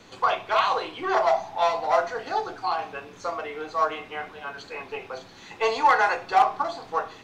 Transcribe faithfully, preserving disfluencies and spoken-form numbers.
by golly, you have a, a larger hill to climb than somebody who is already inherently understands English. And you are not a dumb person for it.